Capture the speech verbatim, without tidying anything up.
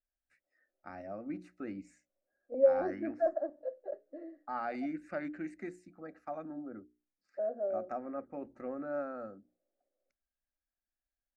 Aí ela, Which place? Aí, eu, aí foi aí que eu esqueci como é que fala número. Ela Aham. tava na poltrona